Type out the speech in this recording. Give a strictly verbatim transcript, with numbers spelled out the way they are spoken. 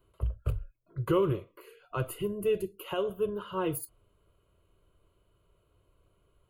Gonick attended Kelvin High School.